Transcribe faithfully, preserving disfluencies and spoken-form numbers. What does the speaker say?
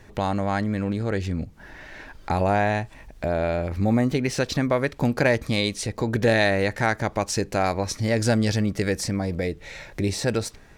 plánování minulého režimu. Ale v momentě, kdy se začneme bavit konkrétněji, jako kde, jaká kapacita, vlastně jak zaměřený ty věci mají být, když se dost